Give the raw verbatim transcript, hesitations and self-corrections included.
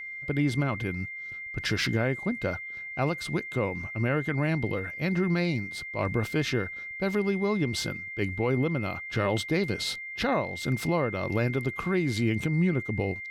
Japanese Mountain, Patricia Giaquinta, Alex Whitcomb, American Rambler, Andrew Maines, Barbara Fisher, Beverly Williamson, Big Boy Limina, Charles Davis, Charles in Florida, land of the crazy and communicable,